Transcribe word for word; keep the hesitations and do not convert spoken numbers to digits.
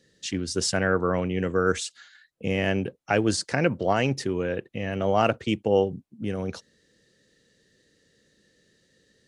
She was the center of her own universe. And I was kind of blind to it. And a lot of people, you know, including